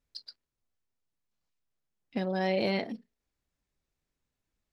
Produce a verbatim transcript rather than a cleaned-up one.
Ela é.